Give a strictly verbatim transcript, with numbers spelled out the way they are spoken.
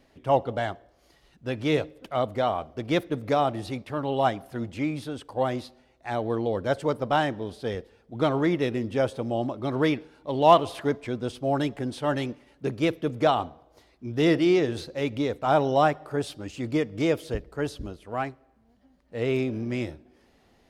Talk about the gift of God. The gift of God is eternal life through Jesus Christ our Lord. That's what the Bible said. We're going to read it in just a moment. We're going to read a lot of Scripture this morning concerning the gift of God. It is a gift. I like Christmas. You get gifts at Christmas, right? Amen.